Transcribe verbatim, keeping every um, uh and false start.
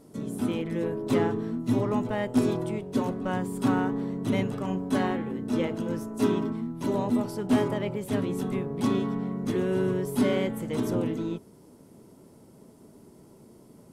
Si c'est le cas, pour l'empathie, tu t'en passeras. Même quand t'as le diagnostic, faut encore se battre avec les services publics. Le sept, c'est d'être solide.